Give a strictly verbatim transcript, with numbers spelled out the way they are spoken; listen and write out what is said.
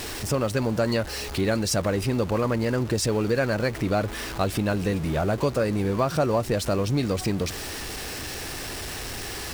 Zonas de montaña que irán desapareciendo por la mañana, aunque se volverán a reactivar al final del día. La cota de nieve baja lo hace hasta los mil doscientos